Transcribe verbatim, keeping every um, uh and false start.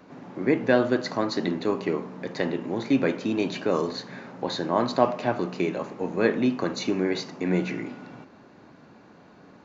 Red Velvet's concert in Tokyo, attended mostly by teenage girls, was a non-stop cavalcade of overtly consumerist imagery.